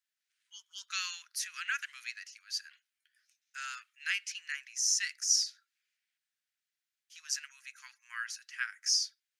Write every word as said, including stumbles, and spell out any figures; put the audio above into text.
we'll, we'll go to another movie that he was in. Uh, nineteen ninety-six, he was in a movie called Mars Attacks.